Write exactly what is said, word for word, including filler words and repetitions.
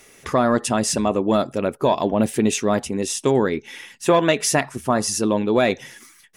prioritize some other work that I've got. I want to finish writing this story. So I'll make sacrifices along the way.